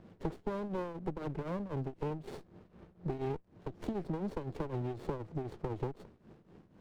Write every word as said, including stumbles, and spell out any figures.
explain the, the background and the aims, the achievements and challenges of these projects.